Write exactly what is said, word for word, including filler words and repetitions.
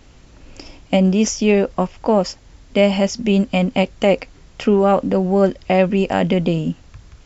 And this year, of course, there has been an attack throughout the world every other day.